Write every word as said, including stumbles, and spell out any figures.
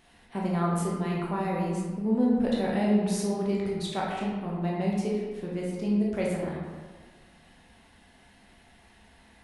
Having answered my inquiries, the woman put her own sordid construction on my motive for visiting the prisoner.